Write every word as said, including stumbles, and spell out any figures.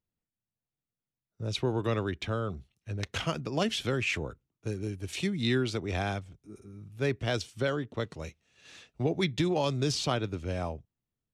That's where we're going to return. And the, con- the life's very short. The, the, the few years that we have, they pass very quickly. And what we do on this side of the veil